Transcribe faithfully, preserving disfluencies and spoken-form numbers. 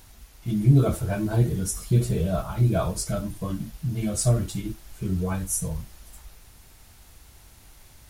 In jüngerer Vergangenheit illustrierte er einige Ausgaben von "The Authority" für Wildstorm.